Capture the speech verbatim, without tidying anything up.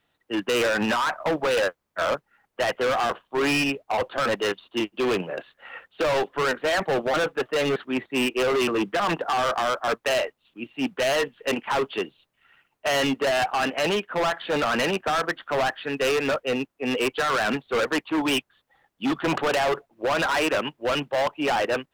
is they are not aware that there are free alternatives to doing this. So, for example, one of the things we see illegally dumped are, are, are beds. We see beds and couches. And uh, on any collection, on any garbage collection day in, the, in, in H R M, so every two weeks, you can put out one item, one bulky item,